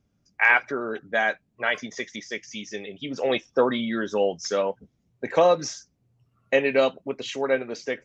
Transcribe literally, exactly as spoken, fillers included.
after that nineteen sixty-six season, and he was only thirty years old. So the Cubs ended up with the short end of the stick